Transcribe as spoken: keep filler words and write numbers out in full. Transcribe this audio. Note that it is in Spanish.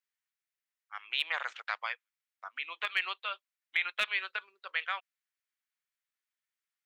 A mí me respetaba. A minuto a minuto, minuto a minuto, a minuto, venga.